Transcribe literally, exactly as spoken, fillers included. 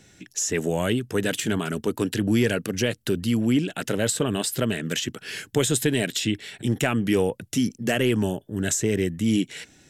Se vuoi, puoi darci una mano, puoi contribuire al progetto di Will attraverso la nostra membership. Puoi sostenerci, in cambio ti daremo una serie di